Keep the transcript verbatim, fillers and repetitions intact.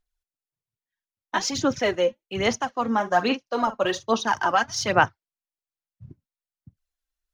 Así sucede, y de esta forma David toma por esposa a Bat-sheba.